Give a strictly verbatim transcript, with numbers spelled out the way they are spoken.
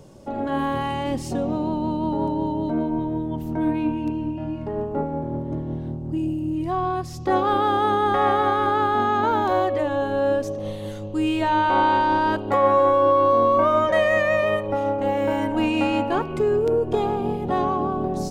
My soul free, we are stardust, we are golden, and we got to get